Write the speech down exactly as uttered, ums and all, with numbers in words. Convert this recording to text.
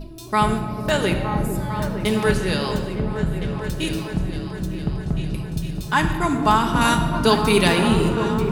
From Philly, in Brazil. I'm from Barra do Piraí,